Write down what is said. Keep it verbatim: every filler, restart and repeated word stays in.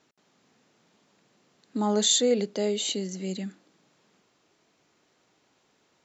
малыши и летающие звери